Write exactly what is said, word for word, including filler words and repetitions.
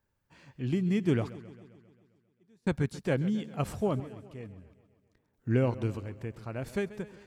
l'aîné de leur sa petite amie afro-américaine. L'heure devrait être à la fête,